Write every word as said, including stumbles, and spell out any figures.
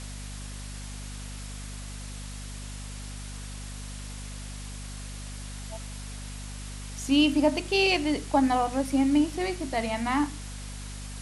Sí, fíjate que de- cuando recién me hice vegetariana